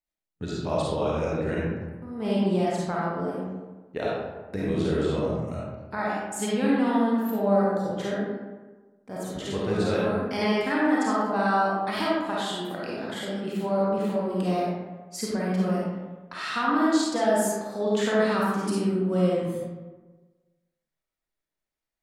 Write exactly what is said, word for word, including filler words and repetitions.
Is it possible I had a dream? Maybe, yes, probably. Yeah, I think it was Arizona. Right? All right, so you're known for culture. That's what you're known for. And I kind of want to talk about, I have a question for you, actually, before before we get super into it. How much does culture have to do with